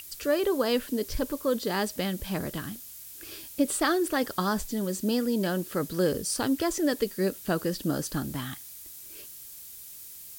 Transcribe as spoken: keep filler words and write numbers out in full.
strayed away from the typical jazz band paradigm. It sounds like Austin was mainly known for blues, so I'm guessing that the group focused most on that.